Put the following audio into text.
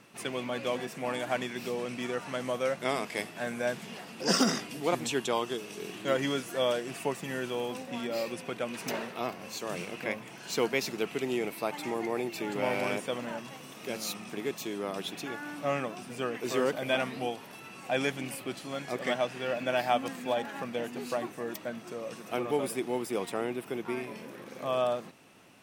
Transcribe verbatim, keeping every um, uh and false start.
With my dog this morning, I needed to go and be there for my mother. Oh, okay. And then... What happened to your dog? No, he was uh, he's fourteen years old. He uh, was put down this morning. Oh, sorry. Okay. So basically, they're putting you in a flight tomorrow morning to... Tomorrow uh, morning, seven a.m. That's pretty good, to uh, Argentina. No, no, no. Zurich. First, Zurich? And then I'm... Well, I live in Switzerland. Okay. My house is there. And then I have a flight from there to Frankfurt and to Argentina. And what was the, what was the alternative going to be? Uh...